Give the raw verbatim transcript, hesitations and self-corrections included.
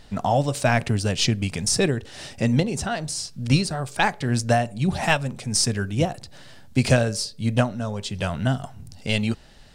and all the factors that should be considered. And many times these are factors that you haven't considered yet because you don't know what you don't know. And you